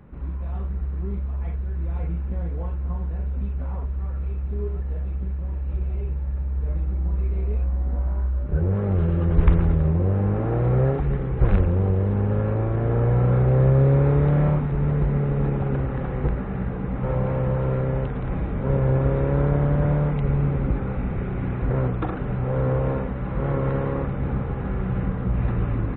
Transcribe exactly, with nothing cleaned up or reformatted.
two thousand three five thirty I, he's carrying one cone. That's Pete Bauer. Car eight two in the seventy-two point eight eight. seventy-two point eight eight eight.